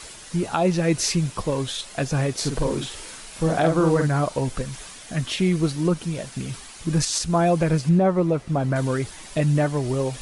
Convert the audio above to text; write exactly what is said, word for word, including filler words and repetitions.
The eyes I had seen closed, as I had supposed, forever were now open, and she was looking at me with a smile that has never left my memory and never will.